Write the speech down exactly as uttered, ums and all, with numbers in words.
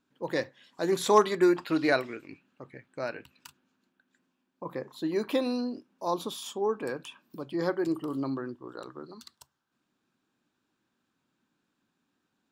Okay, I think sort you do it through the algorithm. Okay, got it. Okay, so you can also sort it, but you have to include number include algorithm.